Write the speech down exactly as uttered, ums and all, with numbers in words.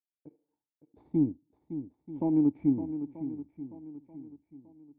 Sim, sim, sim. Só um minutinho. Só um minutinho. Só um minutinho. Só um minutinho.